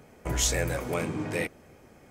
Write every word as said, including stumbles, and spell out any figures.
understand that when they